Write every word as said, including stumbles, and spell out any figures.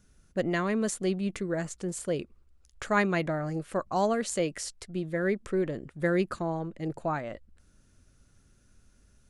But now I must leave you to rest and sleep. Try, my darling, for all our sakes, to be very prudent, very calm and quiet."